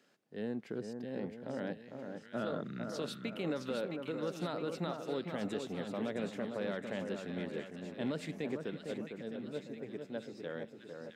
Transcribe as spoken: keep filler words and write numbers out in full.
Interesting. Interesting. All right. All right. Um, so speaking of the, speaking let's of not let's not fully transition here. So I'm not going to play our transition music unless you think it's a, unless you think it's necessary.